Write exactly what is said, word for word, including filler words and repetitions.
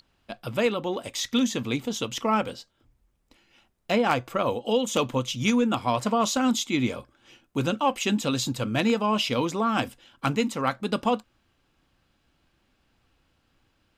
available exclusively for subscribers. A I Pro also puts you in the heart of our sound studio, with an option to listen to many of our shows live and interact with the pod.